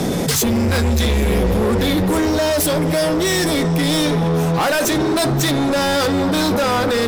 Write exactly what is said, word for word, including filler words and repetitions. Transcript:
சின்னஞ்சிறு முடிக்குள்ள சொர்க்கம் இருக்கு. அட சின்ன சின்ன அன்பு தானே